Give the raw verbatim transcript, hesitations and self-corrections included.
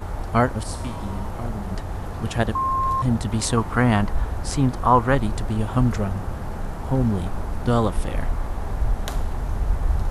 Art of speaking in Parliament, which had him to be so grand, seemed already to be a humdrum, homely, dull affair.